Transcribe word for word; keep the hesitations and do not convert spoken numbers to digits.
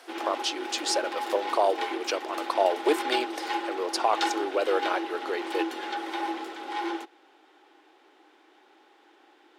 prompt you to set up a phone call where you will jump on a call with me, and we'll talk through whether or not you're a great fit